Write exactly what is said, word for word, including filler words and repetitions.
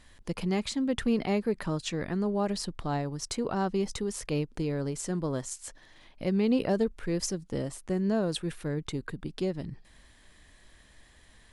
The connection between agriculture and the water supply was too obvious to escape the early symbolists, and many other proofs of this than those referred to could be given.